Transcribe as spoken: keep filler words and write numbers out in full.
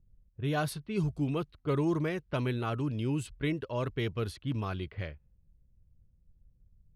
ریاستی حکومت کرور میں تمل ناڈو نیوز پرنٹ اور پیپرز کی مالک ہے۔